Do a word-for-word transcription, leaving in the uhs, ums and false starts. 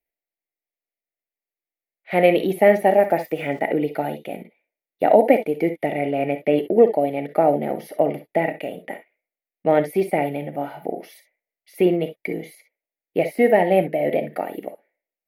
Hänen isänsä rakasti häntä yli kaiken ja opetti tyttärelleen, ettei ulkoinen kauneus ollut tärkeintä, vaan sisäinen vahvuus, sinnikkyys ja syvä lempeyden kaivo,